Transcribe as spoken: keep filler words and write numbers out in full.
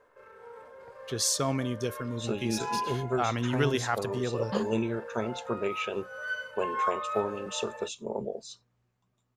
just so many different moving so pieces. Um, and you really have to be able to... a linear transformation when transforming surface normals.